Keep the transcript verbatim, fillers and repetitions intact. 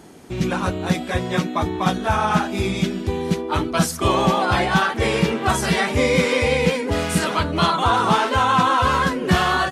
Lahat ay kanyang pagpalain. Ang Pasko ay ating pasayahin sa pagmamahal.